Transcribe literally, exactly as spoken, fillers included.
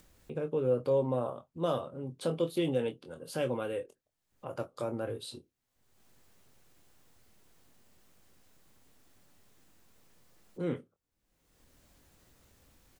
にかいコードだと、まあ、まあ、ちゃんと強いんじゃないっていうので、最後までアタッカーになれるし。うん。